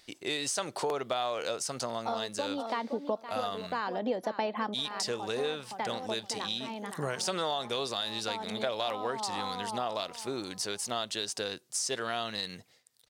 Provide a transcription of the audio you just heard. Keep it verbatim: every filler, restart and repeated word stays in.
some quote about uh, something along the lines of um, eat to live, don't live to eat, right. Something along those lines. He's like, we've got a lot of work to do and there's not a lot of food, so it's not just to sit around and